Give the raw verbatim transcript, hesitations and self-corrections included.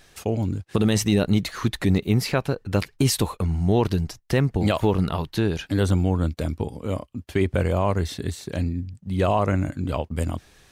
volgende. Voor de mensen die dat niet goed kunnen inschatten, dat is toch een moordend tempo ja. voor een auteur? En dat is een moordend tempo. Ja, twee per jaar is, is en jaren, ja, bijna